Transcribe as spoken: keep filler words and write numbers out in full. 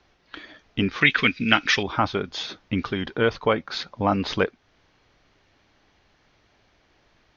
Infrequent natural hazards include earthquakes, landslip.